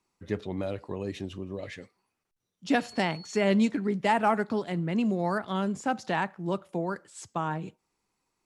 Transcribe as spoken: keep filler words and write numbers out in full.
diplomatic relations with Russia. Jeff, thanks. And you can read that article and many more on Substack. Look for Spy